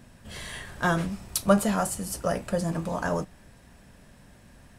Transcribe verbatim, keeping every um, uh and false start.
Um, once the house is like presentable, I will